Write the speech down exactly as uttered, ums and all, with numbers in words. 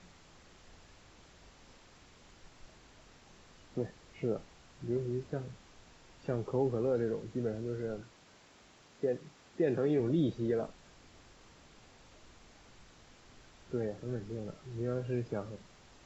对，是的，尤其像像可口可乐这种，基本上就是变变成一种利息了。对，很稳定的。你要是想